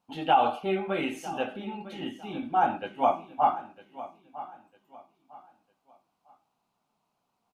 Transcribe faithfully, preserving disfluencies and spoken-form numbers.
知道天卫四的兵至地慢的状况。